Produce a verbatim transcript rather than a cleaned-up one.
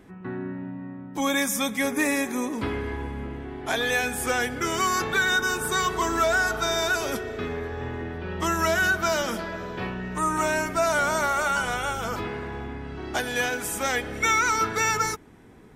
Por isso que eu digo, aliança inútil, só forever, forever, forever. Aliança inútil.